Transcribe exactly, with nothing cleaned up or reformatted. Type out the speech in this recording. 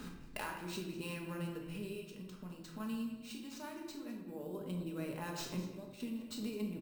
After she began running the page in twenty twenty, she decided to enroll in U A F's Introduction to the